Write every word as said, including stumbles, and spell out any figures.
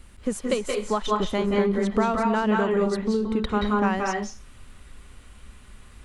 His face, his face flushed with anger, and his brows knotted over his blue Teutonic eyes.